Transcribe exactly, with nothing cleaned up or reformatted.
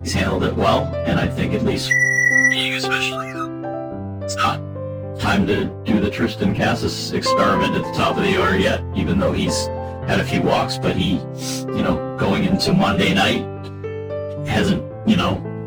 He's handled it well, and I think at least being especially, it's not time to do the Tristan Cassis experiment at the top of the order yet, even though he's had a few walks, but he, you know, going into Monday night, hasn't, you know,